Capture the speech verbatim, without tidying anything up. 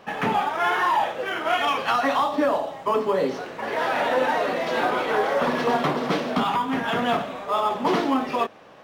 I'll kill both ways. Uh, I, mean, I don't know. Uh, most want to talk.